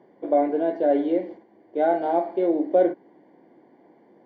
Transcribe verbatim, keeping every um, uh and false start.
बांधना चाहिए? क्या नाव के ऊपर